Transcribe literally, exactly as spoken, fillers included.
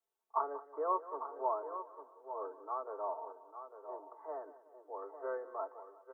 On a scale from one, or not at all, and ten, or very much,